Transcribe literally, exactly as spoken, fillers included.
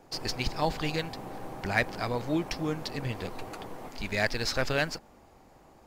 Es ist nicht aufregend, bleibt aber wohltuend im Hintergrund. Die Werte des Referenz